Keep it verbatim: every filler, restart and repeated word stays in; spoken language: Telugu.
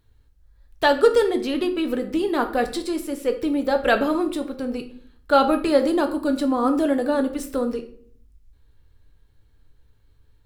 తగ్గుతున్న జీడీపీ వృద్ధి నా ఖర్చు చేసే శక్తి మీద ప్రభావం చూపుతుంది, కాబట్టి అది నాకు కొంచెం ఆందోళనగా అనిపిస్తోంది.